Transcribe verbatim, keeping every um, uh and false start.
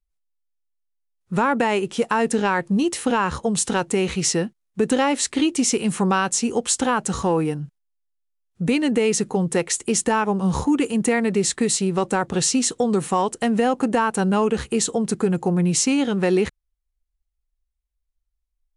Waarbij ik je uiteraard niet vraag om strategische, bedrijfskritische informatie op straat te gooien. Binnen deze context is daarom een goede interne discussie wat daar precies onder valt en welke data nodig is om te kunnen communiceren wellicht